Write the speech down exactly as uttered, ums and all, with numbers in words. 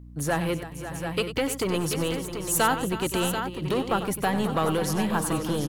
زاہد ایک test innings میں سات وکٹیں دو پاکستانی باؤلرز نے حاصل کیں۔